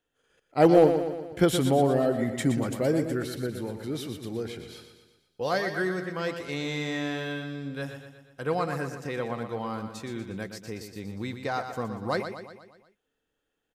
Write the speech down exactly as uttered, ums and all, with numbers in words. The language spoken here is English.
I won't piss and moan or argue too much, but I think they're a smidge low because this was delicious. Well, I agree with you, Mike, and I don't want to hesitate. I want to go on to the next tasting. We've got from right